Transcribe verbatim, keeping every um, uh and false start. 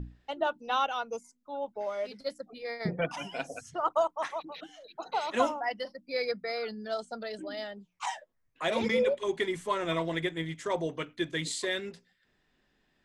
end up not on the school board. You disappear. So, I, don't, I disappear, you're buried in the middle of somebody's land. I don't mean to poke any fun and I don't want to get in any trouble, but did they send